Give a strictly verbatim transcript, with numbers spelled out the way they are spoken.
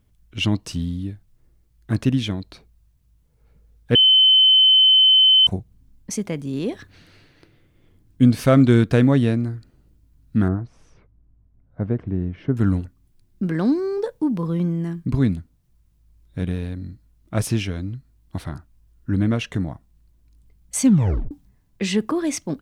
gentille, intelligente. Elle... C'est-à-dire ? Une femme de taille moyenne, mince, avec les cheveux longs. Blonde ou brune ? Brune. Elle est assez jeune, enfin, le même âge que moi. C'est moi. Je corresponds